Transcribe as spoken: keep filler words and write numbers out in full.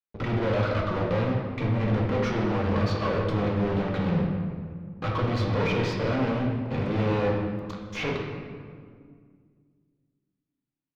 Pri dverách akroben, keď niekto počul môj hlas a otvoril ľuďom k nemu. Akoby z Božej strany je všetko